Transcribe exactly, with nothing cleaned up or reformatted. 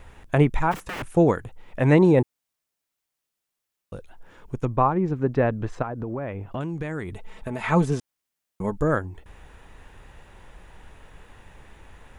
And he passed through the ford, and then he entered with the bodies of the dead beside the way, unburied, and the houses were burned.